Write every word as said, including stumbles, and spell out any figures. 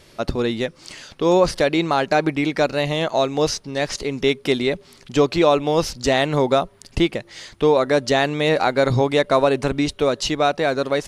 हो रही है। तो स्टडी इन माल्टा भी डील कर रहे हैं ऑलमोस्ट नेक्स्ट इनटेक के लिए, जो कि ऑलमोस्ट जैन होगा, ठीक है। तो अगर जैन में अगर हो गया कवर इधर बीच तो अच्छी बात है, अदरवाइज़